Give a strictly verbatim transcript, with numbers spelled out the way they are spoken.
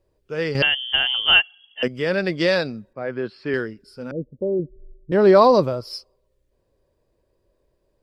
They have again and again by this series. And I suppose nearly all of us